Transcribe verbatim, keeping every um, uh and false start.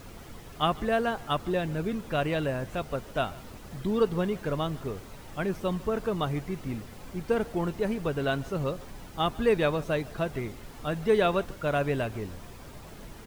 आपल्याला आपल्या नवीन कार्यालयाचा पत्ता, दूरध्वनी क्रमांक आणि संपर्क माहितीतील इतर कोणत्याही बदलांसह आपले व्यावसायिक खाते अद्ययावत करावे लागेल.